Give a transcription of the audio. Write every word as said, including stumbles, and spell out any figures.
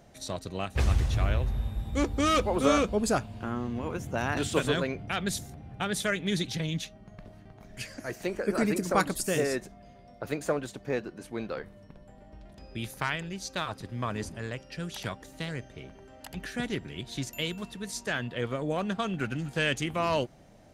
started laughing like a child. What was that? What was that? Um, what was that? Just something. Atmos atmospheric music change. I think. I, I think to go back upstairs. Appeared, I think someone just appeared at this window. We finally started Molly's electroshock therapy. Incredibly, she's able to withstand over one hundred thirty volts.